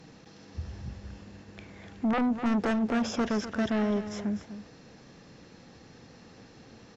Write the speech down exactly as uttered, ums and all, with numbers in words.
Бунт на Донбассе разгорается.